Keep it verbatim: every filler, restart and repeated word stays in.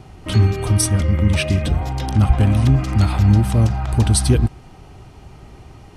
Konzerten in die Städte. Nach Berlin, nach Hannover protestierten